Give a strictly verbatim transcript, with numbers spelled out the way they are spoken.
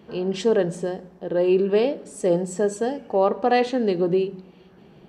insurance, railway, census, corporation നികുതി,